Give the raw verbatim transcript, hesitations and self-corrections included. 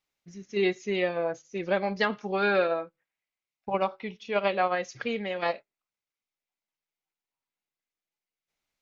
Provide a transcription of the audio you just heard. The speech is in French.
C'est c'est c'est, euh, c'est vraiment bien pour eux, euh, pour leur culture et leur esprit, mais ouais.